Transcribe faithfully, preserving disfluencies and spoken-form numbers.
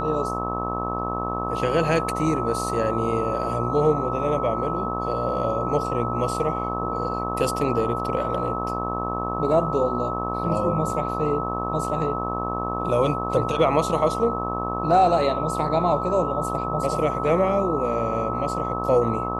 ايه يا اسطى؟ شغال حاجات كتير، بس يعني اهمهم وده اللي انا بعمله، آه، مخرج مسرح وكاستنج دايركتور اعلانات. بجد والله؟ مخرج اه. مسرح في ايه؟ مسرح ايه؟ لو انت في... متابع مسرح اصلا. لا لا، يعني مسرح جامعة وكده ولا مسرح مسرح؟ مسرح جامعة ومسرح القومي.